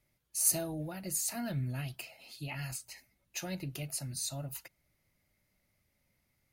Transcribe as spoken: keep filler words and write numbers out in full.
So what is Salem like? He asked, trying to get some sort of